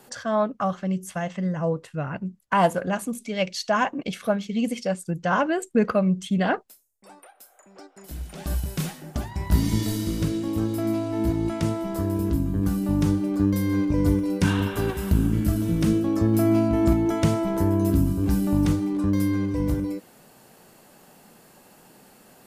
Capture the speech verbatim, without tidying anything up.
trauen, auch wenn die Zweifel laut waren. Also, lass uns direkt starten. Ich freue mich riesig, dass du da bist. Willkommen, Tina.